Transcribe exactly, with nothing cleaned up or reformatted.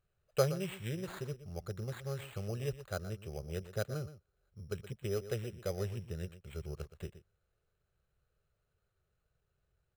تۄہہِ نِش یی نہٕ صرف مقدمس منٛز شمولیت کرنٕچ وۄمید کرنہٕ بلکہ پیٚیَو تۄہہِ گوٲہی دِنٕچ ضروٗرت تہِ۔